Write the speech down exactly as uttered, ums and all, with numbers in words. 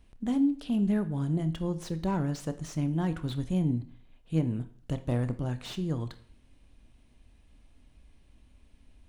Then came there one and told Sir Darras that the same knight was within, him that bare the black shield.